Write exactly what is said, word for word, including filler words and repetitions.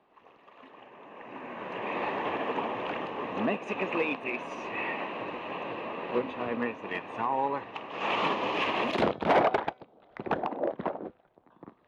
Meksikas līdzīs. Plišājamies, riet saule.